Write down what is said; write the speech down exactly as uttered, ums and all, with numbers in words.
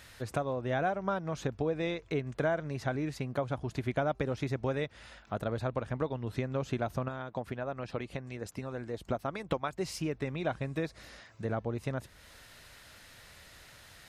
Estado de alarma, no se puede entrar ni salir sin causa justificada, pero sí se puede atravesar, por ejemplo, conduciendo si la zona confinada no es origen ni destino del desplazamiento. Más de siete mil agentes de la Policía Nacional